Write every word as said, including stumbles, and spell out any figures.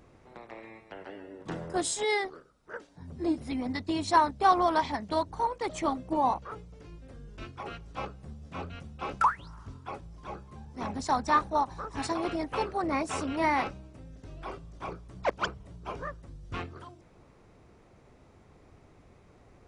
可是，栗子园的地上掉落了很多空的球果。两个小家伙好像有点寸步难行哎。